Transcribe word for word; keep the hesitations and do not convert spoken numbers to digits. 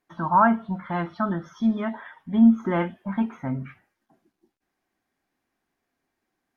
restaurant est une création de Signe Winslev Eriksen.